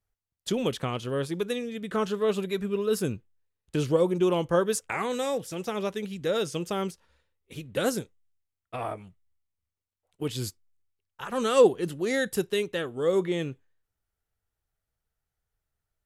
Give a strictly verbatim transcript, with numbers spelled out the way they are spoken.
too much controversy, but then you need to be controversial to get people to listen. Does Rogan do it on purpose? I don't know. Sometimes I think he does. Sometimes he doesn't. Um, which is, I don't know. It's weird to think that Rogan